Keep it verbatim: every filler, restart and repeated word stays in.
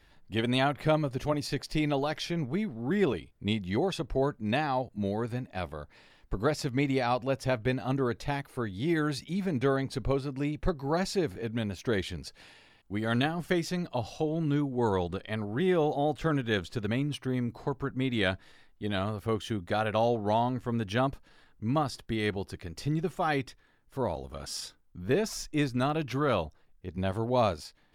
Given the outcome of the twenty sixteen election, we really need your support now more than ever. Progressive media outlets have been under attack for years, even during supposedly progressive administrations. We are now facing a whole new world and real alternatives to the mainstream corporate media. You know, the folks who got it all wrong from the jump must be able to continue the fight for all of us. This is not a drill. It never was.